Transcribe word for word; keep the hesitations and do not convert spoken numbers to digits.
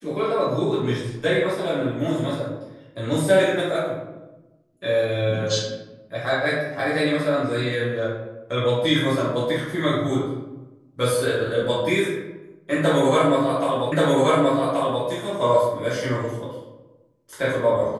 وكل ده مجهود، مش زي مثلا الموز مثلا. الموز سهل جدا في اكله. أه ماشي. حاجه حاجه تاني مثلا زي ال- البطيخ مثلا. البطيخ فيه مجهود، بس البطيخ انت بمجرد ما تقطع البطيخ انت بمجرد ما تقطع البطيخه خلاص مبقاش فيه مجهود خالص، تاكل بقى براحتك.